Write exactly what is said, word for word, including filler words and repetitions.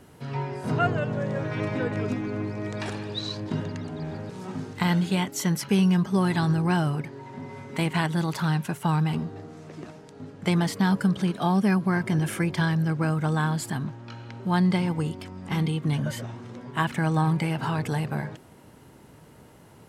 And yet, since being employed on the road, they've had little time for farming. They must now complete all their work in the free time the road allows them, one day a week and evenings, after a long day of hard labor.